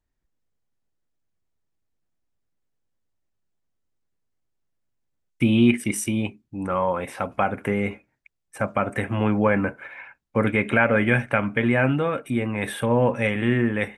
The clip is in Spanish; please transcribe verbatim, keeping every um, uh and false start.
Sí, sí, sí, no, esa parte, esa parte es muy buena, porque claro, ellos están peleando y en eso él,